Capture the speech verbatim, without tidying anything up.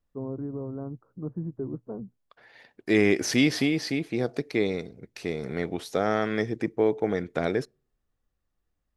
como ruido blanco. No sé si te gustan. Eh, sí, sí, sí, fíjate que, que me gustan ese tipo de documentales.